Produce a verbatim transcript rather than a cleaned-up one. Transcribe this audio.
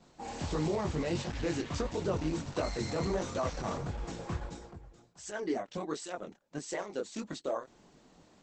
For more information, visit w w w dot the government dot com. Sunday, October seventh, The Sounds of Superstar.